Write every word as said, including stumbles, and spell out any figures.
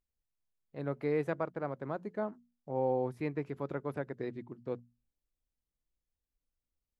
en lo que es esa parte de la matemática o sientes que fue otra cosa que te dificultó?